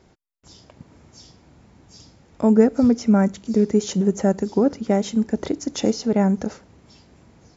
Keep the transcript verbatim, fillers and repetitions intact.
огэ по математике две тысячи двадцатый год ященко тридцать шесть вариантов